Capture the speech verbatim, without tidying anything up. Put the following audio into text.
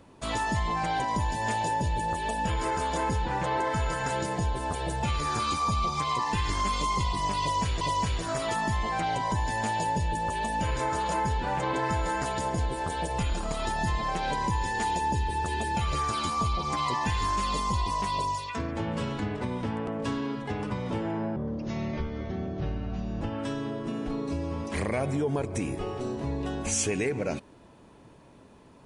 Radio Martí celebra